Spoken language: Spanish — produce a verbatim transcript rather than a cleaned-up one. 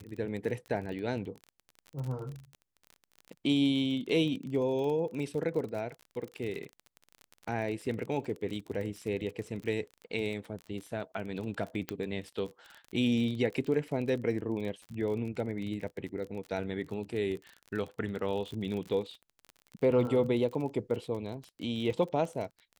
literalmente le están ayudando. Ajá. Y ey, yo me hizo recordar porque hay siempre como que películas y series que siempre eh, enfatiza al menos un capítulo en esto. Y ya que tú eres fan de Blade Runner, yo nunca me vi la película como tal, me vi como que los primeros minutos, pero yo Ajá. veía como que personas, y esto pasa,